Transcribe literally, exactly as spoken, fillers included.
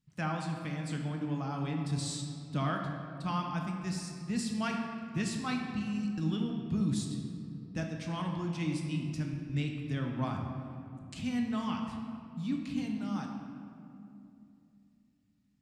thousand fans are going to allow in to start. Tom, I think this this might this might be a little boost that the Toronto Blue Jays need to make their run. Cannot, you cannot